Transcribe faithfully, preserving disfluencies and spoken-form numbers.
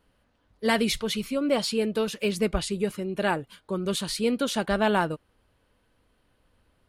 La disposición de asientos es de pasillo central, con dos asientos a cada lado.